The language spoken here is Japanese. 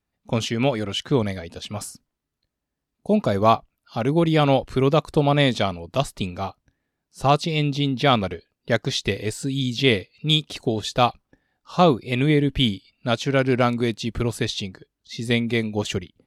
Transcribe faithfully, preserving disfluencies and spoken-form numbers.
今週もよろしくお願いいたします。今回はアルゴリアのプロダクトマネージャーのダスティンがサーチエンジンジャーナル略して エスイージェー に寄稿した How エヌエルピー Natural Language Processing 自然言語処理